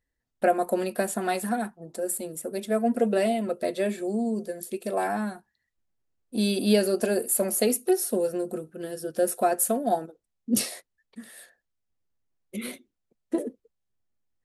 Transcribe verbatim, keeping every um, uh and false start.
para uma comunicação mais rápida. Então, assim, se alguém tiver algum problema, pede ajuda, não sei o que lá. E, e as outras, são seis pessoas no grupo, né? As outras quatro são homens.